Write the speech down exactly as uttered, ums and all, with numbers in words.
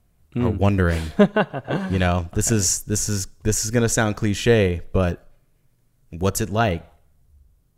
mm. are wondering, you know, this is, this is, this is going to sound cliche, but what's it like